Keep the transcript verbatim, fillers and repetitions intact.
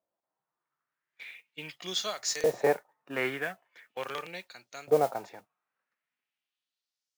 Incluso accede a ser leída por Lorne cantando una canción.